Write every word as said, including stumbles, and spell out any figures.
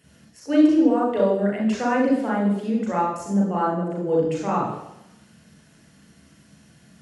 Squinty walked over and tried to find a few drops in the bottom of the wooden trough.